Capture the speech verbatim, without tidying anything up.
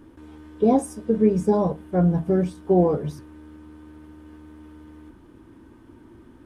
Guess the result from the first scores.